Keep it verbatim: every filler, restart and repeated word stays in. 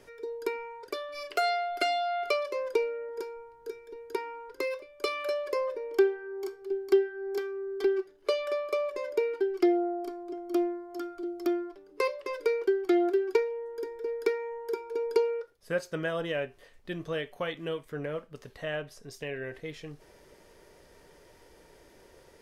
So that's the melody. I didn't play it quite note for note with the tabs and standard notation.